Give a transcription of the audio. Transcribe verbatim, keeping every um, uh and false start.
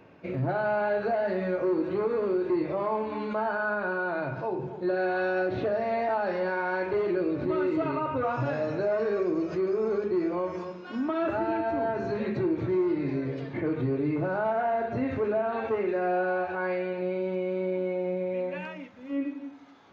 هذا الوجود أمة لا شيء يعدل فيه هذا الوجود أمة ما زلت في حجرها طفلا بلا عين